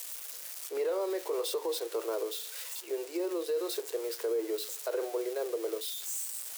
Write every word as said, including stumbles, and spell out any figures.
Mirábame con los ojos entornados y hundía los dedos entre mis cabellos, arremolinándomelos.